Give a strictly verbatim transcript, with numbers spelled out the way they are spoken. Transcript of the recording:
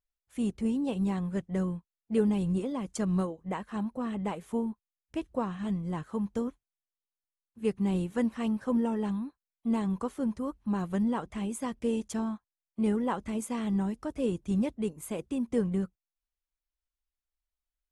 Phỉ Thúy nhẹ nhàng gật đầu, điều này nghĩa là Trầm Mậu đã khám qua đại phu, kết quả hẳn là không tốt. Việc này Vân Khanh không lo lắng, nàng có phương thuốc mà vấn lão thái gia kê cho, nếu lão thái gia nói có thể thì nhất định sẽ tin tưởng được.